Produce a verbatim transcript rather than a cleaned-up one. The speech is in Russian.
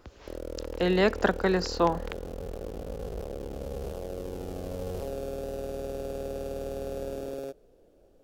электроколесо